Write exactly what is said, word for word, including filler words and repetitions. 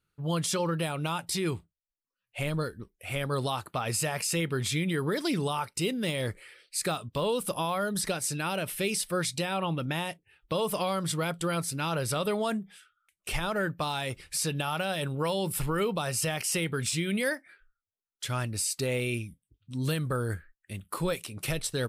One shoulder down, not two. Hammer, hammer lock by Zack Sabre Junior Really locked in there. He's got both arms, got Sanada face first down on the mat. Both arms wrapped around Sanada's other one. Countered by Sanada and rolled through by Zack Sabre Junior Trying to stay limber and quick and catch their